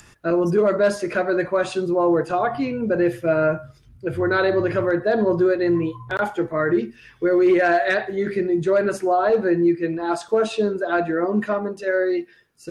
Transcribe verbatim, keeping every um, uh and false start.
Uh, we'll do our best to cover the questions while we're talking, but if uh, if we're not able to cover it then, we'll do it in the after party where we uh, you can join us live and you can ask questions, add your own commentary.